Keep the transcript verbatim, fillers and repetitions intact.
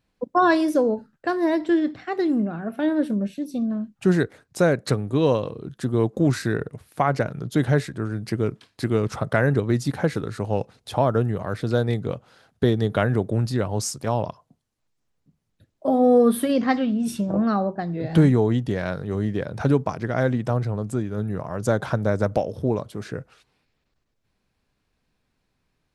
不好意思，我刚才就是他的女儿发生了什么事情呢？就是在整个这个故事发展的最开始，就是这个这个传感染者危机开始的时候，乔尔的女儿是在那个被那个感染者攻击，然后死掉了。哦，所以他就移情了，我感觉。对，有一点，有一点，他就把这个艾丽当成了自己的女儿在看待，在保护了，就是